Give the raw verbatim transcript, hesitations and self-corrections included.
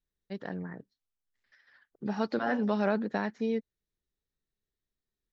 اتقل معاكي. بحط بقى البهارات بتاعتي.